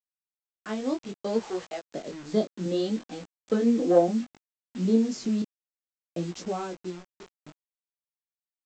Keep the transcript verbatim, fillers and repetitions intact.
I know people who have the exact name as Fann Wong, Lim Swee and Chua Kim Yeow.